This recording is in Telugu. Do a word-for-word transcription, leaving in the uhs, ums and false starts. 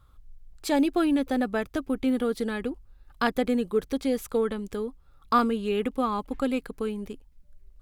చనిపోయిన తన భర్త పుట్టినరోజు నాడు అతడిని గుర్తుచేసుకోవడంతో ఆమె ఏడుపు ఆపుకోలేకపోయింది.